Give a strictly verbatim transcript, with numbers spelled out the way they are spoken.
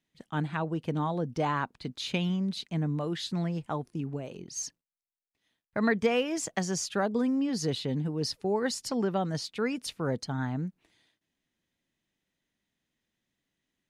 on how we can all adapt to change in emotionally healthy ways. From her days as a struggling musician who was forced to live on the streets for a time,